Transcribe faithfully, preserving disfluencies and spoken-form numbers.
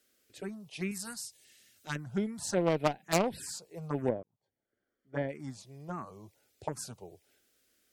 between Jesus and whomsoever else in the world, there is no possible